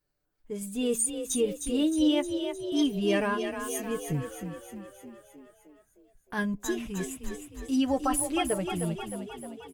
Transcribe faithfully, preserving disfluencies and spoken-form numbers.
Здесь терпение и вера святых. Антихрист и его последователи